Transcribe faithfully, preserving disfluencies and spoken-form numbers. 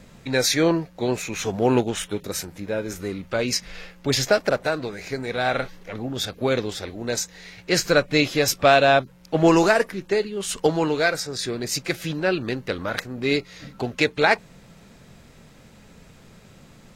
coordinación con sus homólogos de otras entidades del país, pues está tratando de generar algunos acuerdos, algunas estrategias para homologar criterios, homologar sanciones y que finalmente, al margen de con qué placa